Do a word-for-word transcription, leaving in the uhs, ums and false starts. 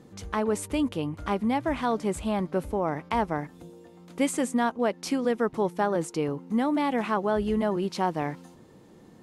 I was thinking, I've never held his hand before, ever. This is not what two Liverpool fellas do, no matter how well you know each other.